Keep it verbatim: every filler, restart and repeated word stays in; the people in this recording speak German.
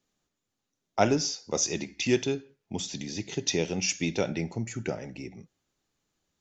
Alles, was er diktierte, musste die Sekretärin später an den Computer eingeben.